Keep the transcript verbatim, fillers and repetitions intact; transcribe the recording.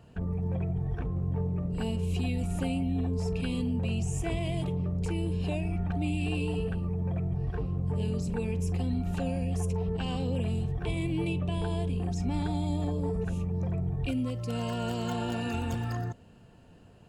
A few things can be said to hurt me. Those words come first out of anybody's mouth in the dark.